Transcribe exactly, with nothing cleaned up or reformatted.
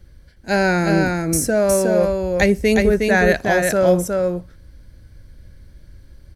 Um, um so, so I think I with think that, with that also, also